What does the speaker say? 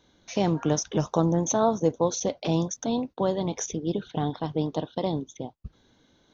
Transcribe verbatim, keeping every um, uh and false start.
Ejemplos: los condensados de Bose–Einstein pueden exhibir franjas de interferencia.